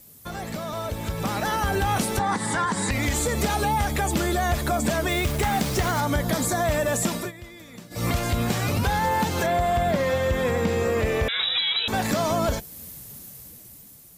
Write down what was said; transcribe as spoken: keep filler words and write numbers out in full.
Para los dos así, si te alejas muy lejos de mí, que ya me cansé de sufrir. Vete, mejor.